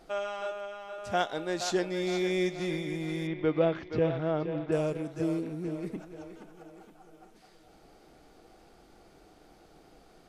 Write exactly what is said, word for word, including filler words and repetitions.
طعنه شنیدی به وقت هم دردی